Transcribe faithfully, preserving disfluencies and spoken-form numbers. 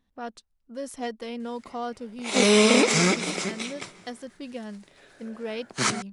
But this had they no call to heed. It ended as it began, in great glee.